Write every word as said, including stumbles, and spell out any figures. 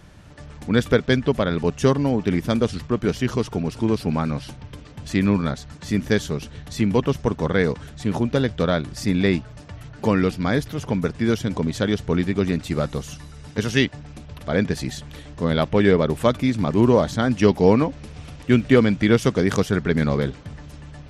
Un esperpento para el bochorno utilizando a sus propios hijos como escudos humanos. Sin urnas, sin cesos, sin votos por correo, sin junta electoral, sin ley. Con los maestros convertidos en comisarios políticos y en chivatos. Eso sí, paréntesis, con el apoyo de Varoufakis, Maduro, Assange, Yoko Ono y un tío mentiroso que dijo ser el premio Nobel.